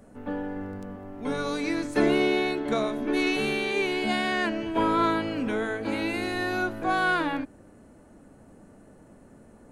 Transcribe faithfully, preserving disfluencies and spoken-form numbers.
Will you think of me and wonder if I'm